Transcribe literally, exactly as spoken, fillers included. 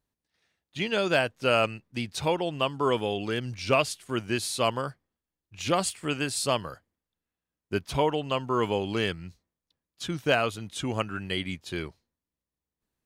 Do you know that um, the total number of Olim just for this summer, just for this summer, the total number of Olim, two thousand two hundred eighty-two.